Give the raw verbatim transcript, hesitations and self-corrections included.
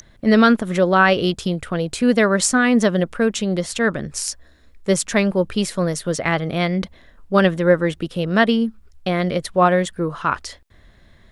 In the month of July eighteen twenty-two, there were signs of an approaching disturbance. This tranquil peacefulness was at an end. One of the rivers became muddy, and its waters grew hot.